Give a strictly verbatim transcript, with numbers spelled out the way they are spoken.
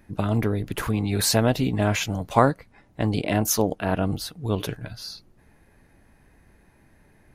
boundary between Yosemite National Park and the Ansel Adams Wilderness.